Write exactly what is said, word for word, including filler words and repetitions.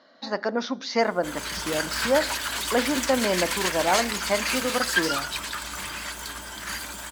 En cas que no s'observen deficiències, l'Ajuntament atorgarà la llicència d'obertura.